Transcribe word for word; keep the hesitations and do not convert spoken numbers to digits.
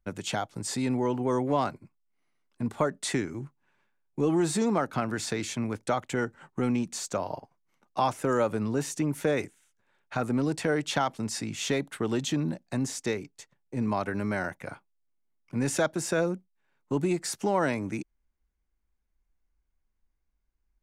of the chaplaincy in World War One. In part two, we'll resume our conversation with Doctor Ronit Stahl, author of Enlisting Faith, How the Military Chaplaincy Shaped Religion and State in Modern America. In this episode, we'll be exploring the